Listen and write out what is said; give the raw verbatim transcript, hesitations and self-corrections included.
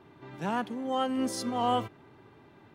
That one small